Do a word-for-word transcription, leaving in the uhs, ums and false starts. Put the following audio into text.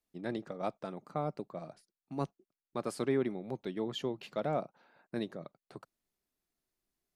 に何かがあったのかとか、ま、またそれよりももっと幼少期から何か特